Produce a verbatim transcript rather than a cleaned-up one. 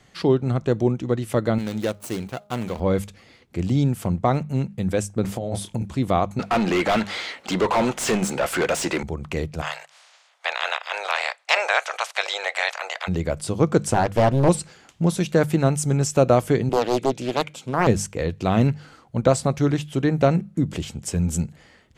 Schulden hat der Bund über die vergangenen Jahrzehnte angehäuft. Geliehen von Banken, Investmentfonds und privaten Anlegern. Die bekommen Zinsen dafür, dass sie dem Bund Geld leihen. Wenn eine Anleihe endet und das geliehene Geld an die Anleger zurückgezahlt werden muss, muss sich der Finanzminister dafür in der Regel direkt neues Geld leihen und das natürlich zu den dann üblichen Zinsen.